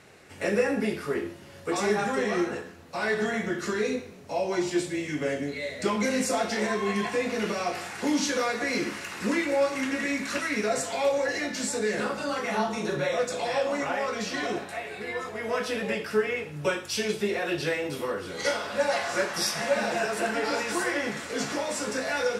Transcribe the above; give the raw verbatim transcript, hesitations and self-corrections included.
And then be Cree. But you I have agree. to learn it. I agree, but Cree, always just be you, baby. Yeah. Don't get inside your head when you're thinking about who should I be. We want you to be Cree. That's all we're interested in. Nothing like a healthy debate. That's all we right? want is you. Hey, we, want, we want you to be Cree, but choose the Etta James version. Yes. That, yes. That doesn't make any sense. Cree is closer to Etta